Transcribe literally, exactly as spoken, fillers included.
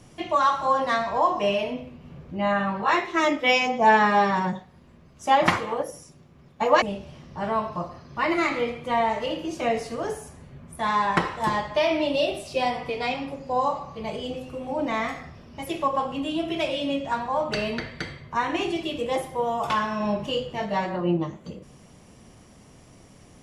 po ako ng oven ng one hundred uh, Celsius. Ay, wrong po. one hundred eighty Celsius sa uh, ten minutes. Yan, tinayin ko po. Pinainit ko muna. Kasi po, pag hindi nyo pinainit ang oven, uh, medyo titigas po ang cake na gagawin natin.